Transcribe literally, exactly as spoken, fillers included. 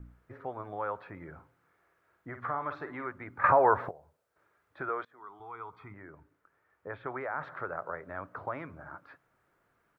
faithful and loyal to you. You promised that you would be powerful to those who are loyal to you. And so we ask for that right now. Claim that.